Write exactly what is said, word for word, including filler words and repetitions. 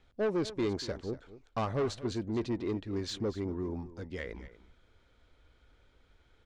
All this being settled, our host was admitted into his smoking room again.